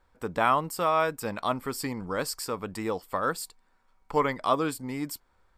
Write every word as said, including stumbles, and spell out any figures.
the downsides and unforeseen risks of a deal first, putting others' needs